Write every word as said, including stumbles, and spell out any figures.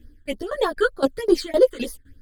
నాకు కొత్త విషయాలు తెలుసు.